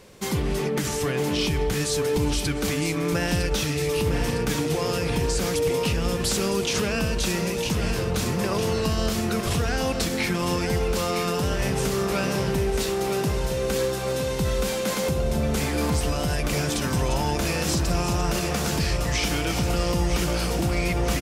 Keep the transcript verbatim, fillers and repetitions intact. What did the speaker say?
Friendship is supposed to be magic, then why has ours become so tragic? I'm no longer proud to call you my friend. Feels like after all this time, you should have known we'd be